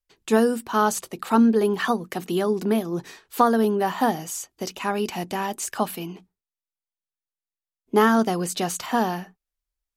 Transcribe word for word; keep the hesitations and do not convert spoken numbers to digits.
drove past the crumbling hulk of the old mill, following the hearse that carried her dad's coffin. Now there was just her,